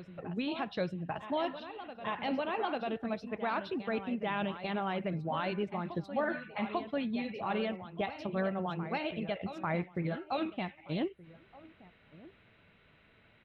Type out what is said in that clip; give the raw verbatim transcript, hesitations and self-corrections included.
we have chosen the best launch. Uh, and what I love about it so much is that we're actually breaking down and analyzing why these launches work. And hopefully you, the audience, get to learn along the way and get inspired for your own campaign.